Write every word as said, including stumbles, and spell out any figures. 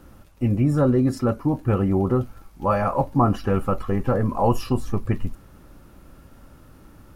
In dieser Legislaturperiode war er Obmann-Stellvertreter im Ausschuss für Petitionen.